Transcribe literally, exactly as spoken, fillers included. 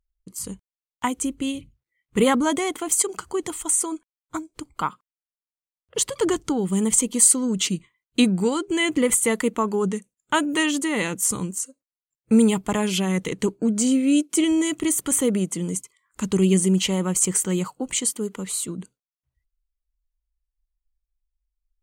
А теперь преобладает во всем какой-то фасон антука. Что-то готовое на всякий случай и годное для всякой погоды, от дождя и от солнца. Меня поражает эта удивительная приспособительность, которую я замечаю во всех слоях общества и повсюду.